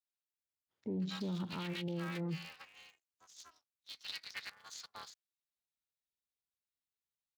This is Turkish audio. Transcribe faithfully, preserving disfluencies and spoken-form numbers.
Değişiyor aynı öyle.